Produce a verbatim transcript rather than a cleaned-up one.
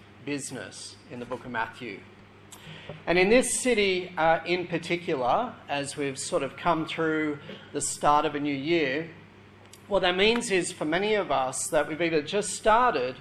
business in the book of Matthew. And in this city uh, in particular, as we've sort of come through the start of a new year, what that means is for many of us that we've either just started